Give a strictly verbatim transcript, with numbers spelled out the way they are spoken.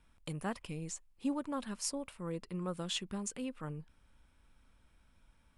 In that case, he would not have sought for it in Mother Chupin's apron.